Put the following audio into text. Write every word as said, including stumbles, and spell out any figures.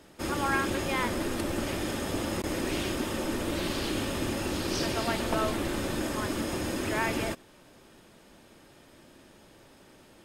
Come around again. There's a white boat. Come on, drag it.